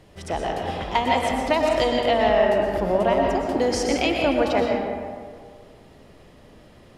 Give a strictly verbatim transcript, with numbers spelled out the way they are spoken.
vertellen. En het betreft een uh, verhoorruimte. Dus in één film word jij